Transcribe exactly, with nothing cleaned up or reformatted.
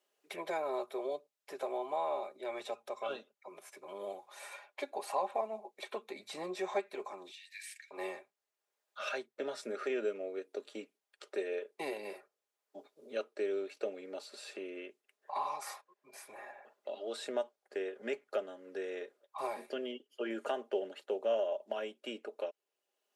行ってみたいなと思ってたままやめちゃった感じなんですけども、結構サーファーの人って一年中入ってる感じですかね。入ってますね。冬でもウェット着てええやってる人もいますし、ああ、そうですね。大島ってメッカなんで、はい。本当にそういう関東の人が、まあ、アイティー とか